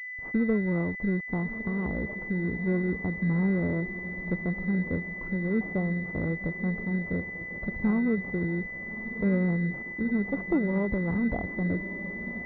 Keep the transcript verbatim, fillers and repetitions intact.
see the world through fresh eyes, to really admire different kinds of creations or different kinds of technology and, you know, just the world around us. And it's